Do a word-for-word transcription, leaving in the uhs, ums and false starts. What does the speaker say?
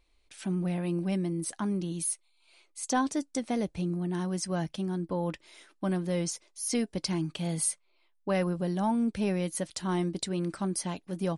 from wearing women's undies started developing when I was working on board one of those super tankers, where we were long periods of time between contact with the